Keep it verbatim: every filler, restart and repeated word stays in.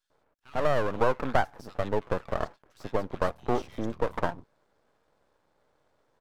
Hello and welcome back to the Sunday Podcast, presented by Sports News dot com.